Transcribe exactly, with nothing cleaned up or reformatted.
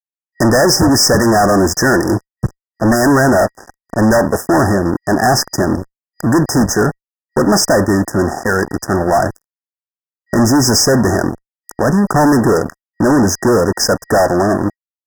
And as he was setting out on his journey, a man ran up and knelt before him and asked him, "Good teacher, what must I do to inherit eternal life?" And Jesus said to him, "Why do you call me good? No one is good except God alone.